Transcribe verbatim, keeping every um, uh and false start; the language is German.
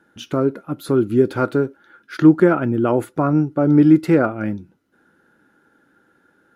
Anstalt absolviert hatte, schlug er eine Laufbahn beim Militär ein.